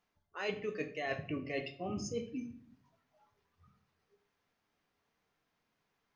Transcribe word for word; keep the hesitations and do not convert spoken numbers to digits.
I took a cab to get home safely.